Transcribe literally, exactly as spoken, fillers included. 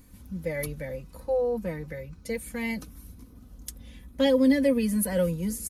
Very, very cool, very, very different. But one of the reasons I don't use